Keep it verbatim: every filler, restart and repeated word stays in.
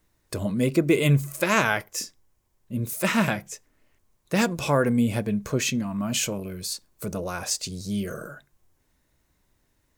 Don't make a bit. In fact, in fact, that part of me had been pushing on my shoulders for the last year.